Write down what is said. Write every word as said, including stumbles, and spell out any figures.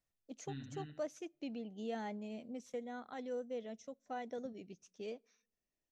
E, Hı çok çok hı. basit bir bilgi yani. Mesela aloe vera çok faydalı bir bitki.